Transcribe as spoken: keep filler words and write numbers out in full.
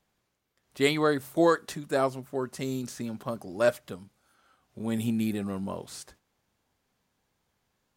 January fourth, twenty fourteen, C M Punk left him when he needed him most.